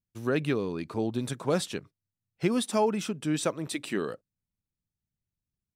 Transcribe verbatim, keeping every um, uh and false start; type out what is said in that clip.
regularly called into question. He was told he should do something to cure it.